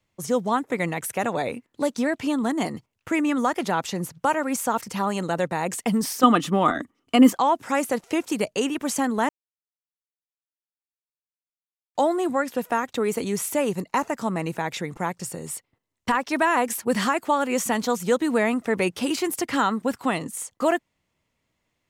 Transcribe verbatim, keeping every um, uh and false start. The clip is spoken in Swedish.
you'll want for your next getaway, like European linen, premium luggage options, buttery soft Italian leather bags, and so much more. And is all priced at fifty to eighty percent less. Only works with factories that use safe and ethical manufacturing practices. Pack your bags with high-quality essentials you'll be wearing for vacations to come with Quince. Go to